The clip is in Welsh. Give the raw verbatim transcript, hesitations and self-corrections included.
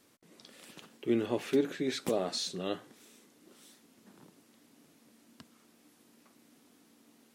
Dwi'n hoffi'r crys glas 'na.